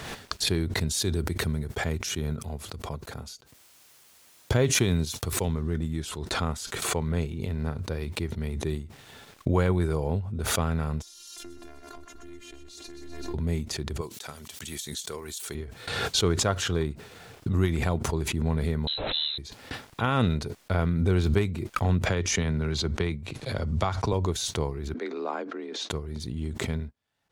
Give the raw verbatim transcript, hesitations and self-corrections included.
to consider becoming a patron of the podcast. Patrons perform a really useful task for me in that they give me the wherewithal, the finance, contributions to enable me to devote time to producing stories for you. So it's actually really helpful if you want to hear more stories. And um, there is a big, on Patreon, there is a big uh, backlog of stories, a big library of stories that you can